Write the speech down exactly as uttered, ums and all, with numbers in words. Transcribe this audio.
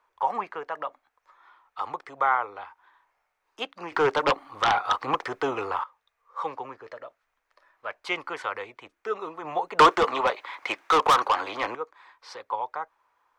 có nguy cơ tác động. Ở mức thứ ba là ít nguy cơ tác động, và ở cái mức thứ tư là không có nguy cơ tác động. Và trên cơ sở đấy thì tương ứng với mỗi cái đối tượng như vậy thì cơ quan quản lý nhà nước sẽ có các